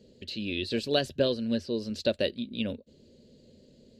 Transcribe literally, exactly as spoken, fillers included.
to use. There's less bells and whistles and stuff that, you know,